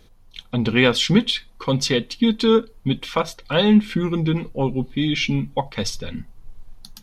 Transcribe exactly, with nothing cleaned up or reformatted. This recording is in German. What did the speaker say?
Andreas Schmidt konzertierte mit fast allen führenden europäischen Orchestern.